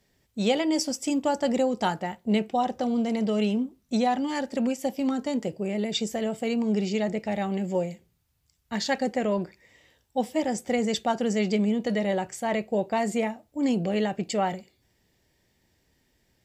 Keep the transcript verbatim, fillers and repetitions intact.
Ele ne susțin toată greutatea, ne poartă unde ne dorim, iar noi ar trebui să fim atente cu ele și să le oferim îngrijirea de care au nevoie. Așa că te rog, oferă-ți treizeci-patruzeci de minute de relaxare cu ocazia unei băi la picioare.